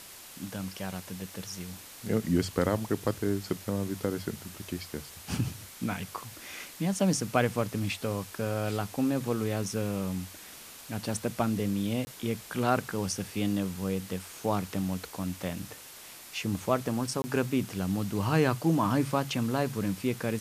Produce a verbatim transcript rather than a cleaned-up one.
dăm chiar atât de târziu. Eu, eu speram că poate săptămâna viitoare se întâmplă chestia asta. N-ai cum. Mie asta mi se pare foarte mișto, că la cum evoluează această pandemie, e clar că o să fie nevoie de foarte mult content. Și foarte mult s-au grăbit la modul, hai acum, hai facem live-uri în fiecare